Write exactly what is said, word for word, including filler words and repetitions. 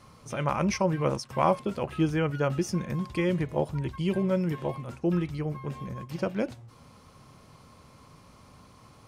uns einmal anschauen, wie man das craftet. Auch hier sehen wir wieder ein bisschen Endgame. Wir brauchen Legierungen, wir brauchen Atomlegierung und ein Energietablett.